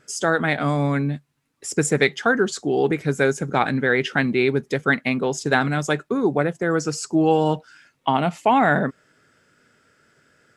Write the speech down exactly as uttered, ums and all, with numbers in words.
start my own specific charter school because those have gotten very trendy with different angles to them. And I was like, ooh, what if there was a school on a farm?